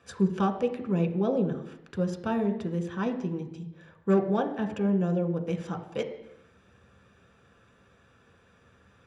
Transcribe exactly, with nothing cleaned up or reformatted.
who thought they could write well enough to aspire to this high dignity wrote one after another what they thought fit.